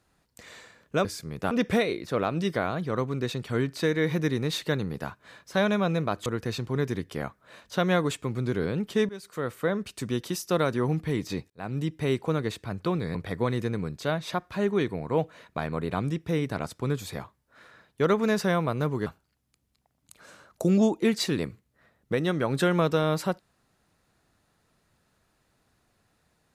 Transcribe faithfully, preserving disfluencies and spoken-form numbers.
람디페이, 저 람디가 여러분 대신 결제를 해드리는 시간입니다. 사연에 맞는 맞춰를 대신 보내드릴게요. 참여하고 싶은 분들은 케이비에스 쿨 에프엠 비투비의 키스더 라디오 홈페이지 람디페이 코너 게시판 또는 백 원이 드는 문자 샵 팔구일공으로 말머리 람디페이 달아서 보내주세요. 여러분의 사연 만나보게요. 공구일칠님, 매년 명절마다 사